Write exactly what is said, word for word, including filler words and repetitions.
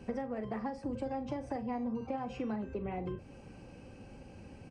अर्जावर दहा सूचकांच्या सह्या नव्हत्या अशी माहिती मिळाली.